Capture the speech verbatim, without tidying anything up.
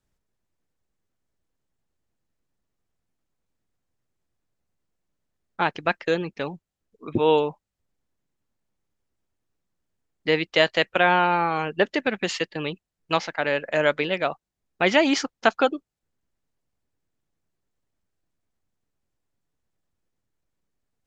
Ah, que bacana, então. Eu vou. Deve ter até pra. Deve ter pra P C também. Nossa, cara, era, era bem legal. Mas é isso, tá ficando.